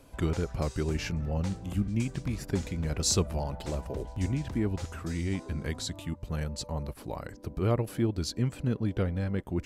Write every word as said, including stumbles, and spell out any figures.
good at Population one, you need to be thinking at a savant level. You need to be able to create and execute plans on the fly. The battlefield is infinitely dynamic, which